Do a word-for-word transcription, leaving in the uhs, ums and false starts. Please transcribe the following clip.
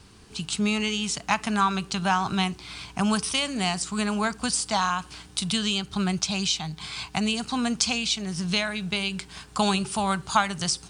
communities, economic development, and within this, we're going to work with staff to do the implementation. And the implementation is a very big, going forward part of this